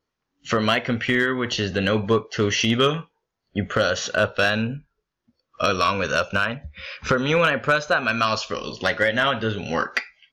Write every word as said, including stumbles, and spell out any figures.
For my computer, which is the notebook Toshiba, you press F N along with F nine. For me, when I press that, my mouse froze. Like right now, it doesn't work.